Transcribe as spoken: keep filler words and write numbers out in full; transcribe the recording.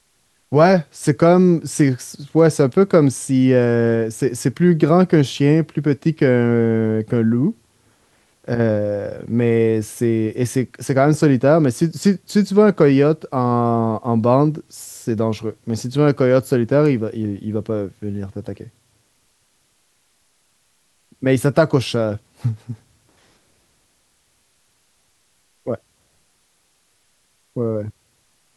Ouais, c'est comme, c'est, ouais, c'est un peu comme si euh, c'est c'est plus grand qu'un chien, plus petit qu'un qu'un loup. Euh, mais c'est et c'est c'est quand même solitaire. Mais si, si, si tu vois un coyote en, en bande, c'est dangereux. Mais si tu vois un coyote solitaire, il va, il, il va pas venir t'attaquer. Mais il s'attaque au chat. Ouais, ouais, ouais.